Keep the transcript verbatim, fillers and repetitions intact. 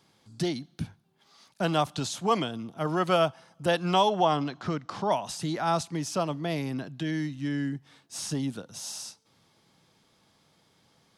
deep enough to swim in, a river that no one could cross. He asked me, Son of man, do you see this?